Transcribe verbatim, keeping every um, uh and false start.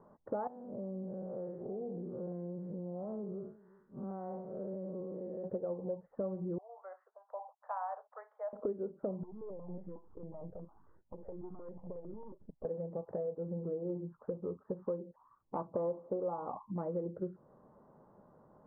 Claro, Uber, mas pegar alguma opção de Uber fica um pouco caro, porque as coisas são bem longe, assim, né? Então, você ir no norte daí, por exemplo, a Praia dos Ingleses, que você falou que você foi até, sei lá, mais ali pro